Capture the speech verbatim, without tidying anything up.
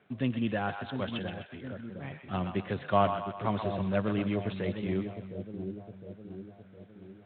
I think you need to ask this question out of fear, um, because God promises He'll never leave you or forsake you.